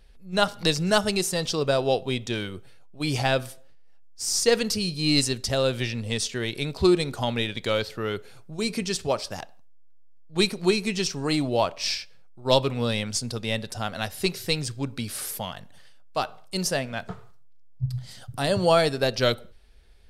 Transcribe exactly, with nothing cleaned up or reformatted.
No, there's nothing essential about what we do. We have seventy years of television history, including comedy, to go through. We could just watch that. We could, we could just rewatch Robin Williams until the end of time, and I think things would be fine. But in saying that, I am worried that that joke